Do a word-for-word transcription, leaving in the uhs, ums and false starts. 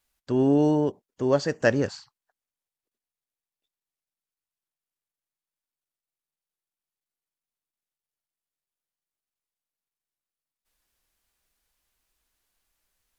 ¿Tú, tú aceptarías?